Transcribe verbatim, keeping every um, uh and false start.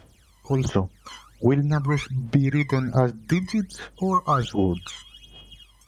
Also, will numbers be written as digits or as words?